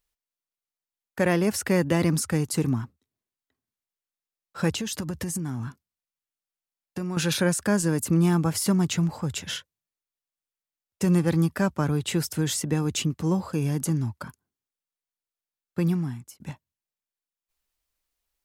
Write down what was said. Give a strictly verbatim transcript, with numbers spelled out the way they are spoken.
Королевская Даремская тюрьма. Хочу, чтобы ты знала. Ты можешь рассказывать мне обо всем, о чем хочешь. Ты наверняка порой чувствуешь себя очень плохо и одиноко. Понимаю тебя.